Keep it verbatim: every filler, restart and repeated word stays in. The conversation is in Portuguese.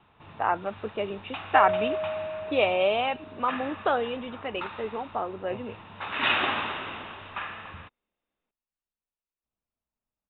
Tava, porque a gente sabe que é uma montanha de diferença João Paulo e Vladimir.